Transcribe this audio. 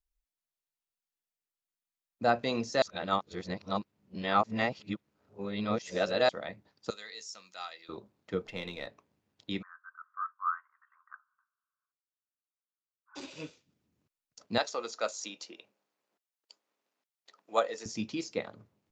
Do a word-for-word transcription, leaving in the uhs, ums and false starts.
That being said, now you know that's right. So there is some value to obtaining it, even as a first line imaging test. Next, I'll discuss C T. What is a C T scan?